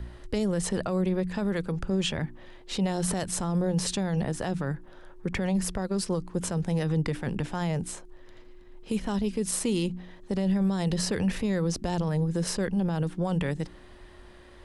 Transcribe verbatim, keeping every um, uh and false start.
Baylis had already recovered her composure. She now sat somber and stern as ever, returning Spargo's look with something of indifferent defiance. He thought he could see that in her mind a certain fear was battling with a certain amount of wonder that